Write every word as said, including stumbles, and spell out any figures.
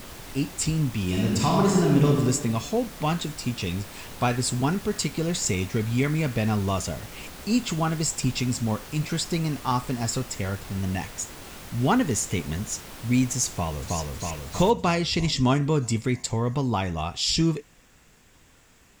eighteen b, and the Talmud is in the middle of listing a whole bunch of teachings by this one particular sage, Rabbi Yirmiyah ben Elazar. Each one of his teachings more interesting and often esoteric than the next. One of his statements reads as follows: Kol bayis shenishmoin bo divrei Torah b'layla shuv